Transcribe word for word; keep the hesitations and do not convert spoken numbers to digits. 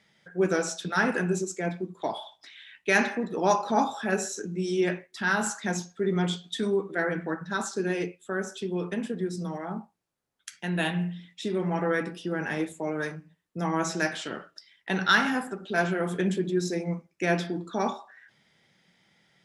with us tonight, and this is Gertrud Koch. Gertrud Koch has the task, has pretty much two very important tasks today. First, she will introduce Nora, and then she will moderate the Q and A following Nora's lecture. And I have the pleasure of introducing Gertrud Koch.